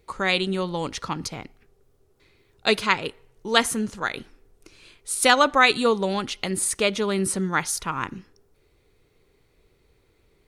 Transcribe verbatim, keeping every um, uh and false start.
creating your launch content. Okay, lesson three. Celebrate your launch and schedule in some rest time.